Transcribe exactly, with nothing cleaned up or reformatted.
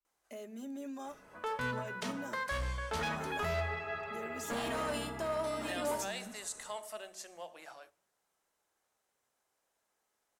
ẹ̀mí mímọ́ Mọ̀dínà Jerusalem. Our faith is confidence in what we hope.